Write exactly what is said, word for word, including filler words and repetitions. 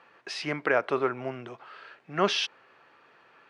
siempre a todo el mundo. No